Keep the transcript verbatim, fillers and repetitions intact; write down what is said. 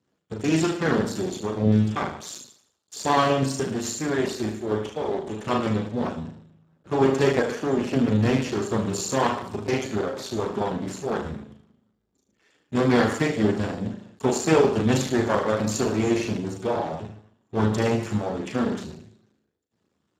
But these appearances were only types, signs that mysteriously foretold the coming of one who would take a true human nature from the stock of the patriarchs who had gone before him. No mere figure, then, fulfilled the mystery of our reconciliation with God, ordained from all eternity.